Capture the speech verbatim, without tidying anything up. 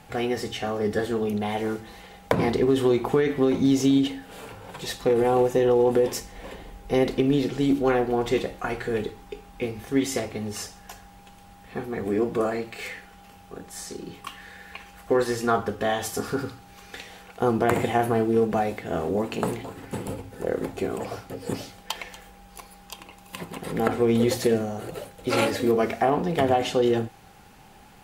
playing as a child, it doesn't really matter. And it was really quick, really easy. Just play around with it a little bit. And immediately when I wanted, I could, in three seconds, have my wheel bike. Let's see. Of course, it's not the best. um, but I could have my wheel bike uh, working. There we go. I'm not really used to uh, using this wheel bike. I don't think I've actually... Uh,